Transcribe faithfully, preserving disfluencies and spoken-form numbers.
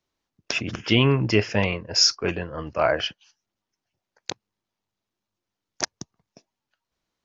Bhí ding difein a scoileann an beár.